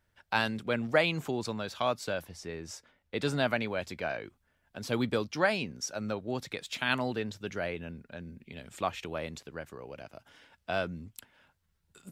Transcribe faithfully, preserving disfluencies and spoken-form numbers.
And when rain falls on those hard surfaces, it doesn't have anywhere to go. And so we build drains, and the water gets channeled into the drain and, and you know, flushed away into the river or whatever. Um,